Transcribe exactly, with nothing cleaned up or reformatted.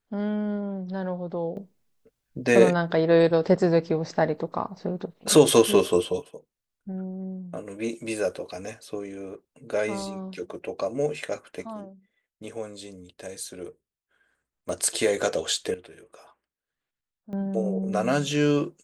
うーん、なるほど。そので、なんかいろいろ手続きをしたりとか、そういう時そうそうそうに。そうそうそう。うーん。あのビ、ビザとかね、そういう外人あ局とかも比較あ、的はい。日本人に対する、まあ、付き合い方を知ってるというか、うーもうん。ななじゅう